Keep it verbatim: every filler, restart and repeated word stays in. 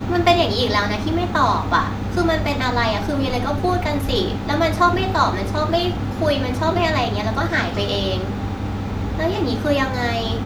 มันเป็นอย่างนี้อีกแล้วนะที่ไม่ตอบอ่ะคือมันเป็นอะไรอ่ะคือมีอะไรก็พูดกันสิแล้วมันชอบไม่ตอบมันชอบไม่คุยมันชอบไม่อะไรอย่างเงี้ยแล้วก็หายไปเองแล้วอย่างนี้คือยังไง